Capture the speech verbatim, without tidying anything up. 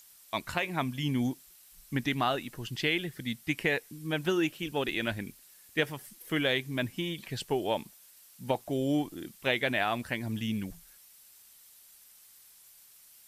omkring ham lige nu, men det er meget i potentiale, fordi det kan, man ved ikke helt, hvor det ender hen. Derfor føler jeg ikke, at man helt kan spå om, hvor gode brikkerne er omkring ham lige nu.